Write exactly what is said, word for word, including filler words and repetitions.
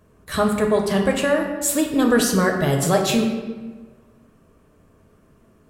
Comfortable temperature? Sleep Number smart beds let you...